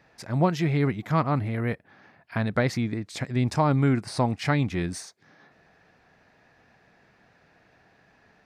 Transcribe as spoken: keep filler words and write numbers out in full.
And once you hear it, you can't unhear it, and it basically it, the entire mood of the song changes.